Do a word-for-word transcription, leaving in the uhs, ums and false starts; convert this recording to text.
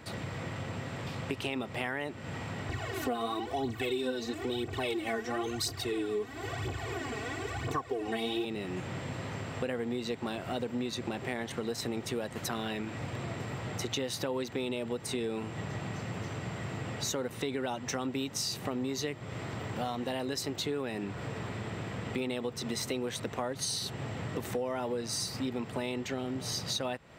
became apparent from old videos of me playing air drums to Purple Rain and whatever music, my other music my parents were listening to at the time, to just always being able to sort of figure out drum beats from music um, that I listened to, and being able to distinguish the parts before I was even playing drums. So I